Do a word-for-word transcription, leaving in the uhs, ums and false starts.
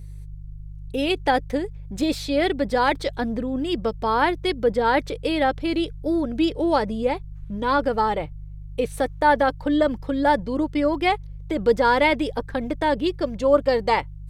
एह् तत्थ जे शेयर बजार च अंदरूनी बपार ते बजार च हेरा फेरी हून बी होआ दी ऐ, नागवार ऐ। एह् सत्ता दा खु'ल्ल म खु'ल्ला दुरूपयोग ऐ ते बजारै दी अखंडता गी कमजोर करदा ऐ।